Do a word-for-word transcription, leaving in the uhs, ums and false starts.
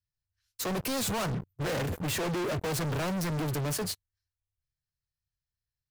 So in the case one, where we showed you a person runs and gives the message,